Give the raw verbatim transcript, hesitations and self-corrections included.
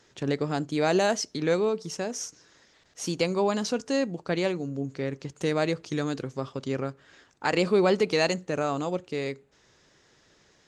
chalecos antibalas y luego quizás, si tengo buena suerte, buscaría algún búnker que esté varios kilómetros bajo tierra. A riesgo igual de quedar enterrado, ¿no? Porque